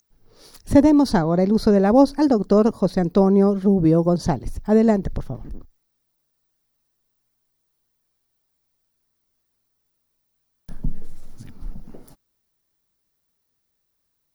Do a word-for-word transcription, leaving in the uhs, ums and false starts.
Cedemos ahora el uso de la voz al doctor José Antonio Rubio González. Adelante, por favor.